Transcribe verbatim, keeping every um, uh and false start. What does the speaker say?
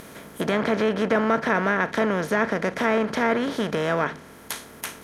Idan ka je gidan Makama a Kano za ka ga kayan tarihi da yawa.